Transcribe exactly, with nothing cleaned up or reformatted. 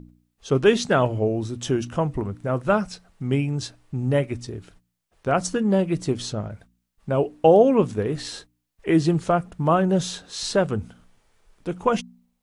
So this now holds the two's complement. Now that means negative. That's the negative sign. Now all of this is in fact minus seven. The question